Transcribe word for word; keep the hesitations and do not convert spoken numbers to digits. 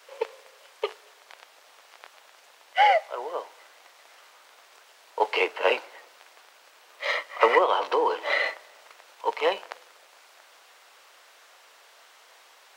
I will. Okay, Peg. I will. I'll do it. Okay?